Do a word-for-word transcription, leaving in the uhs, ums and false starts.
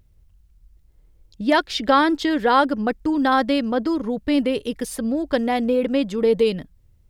यक्षगान च राग मट्टू नांऽ दे मधुर रूपें दे इक समूह् कन्नै नेड़मे जुड़े दे न।